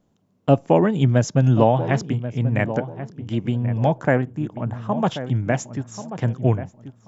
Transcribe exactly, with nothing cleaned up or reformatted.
A foreign investment law foreign has been enacted, giving more clarity on how much investors can own.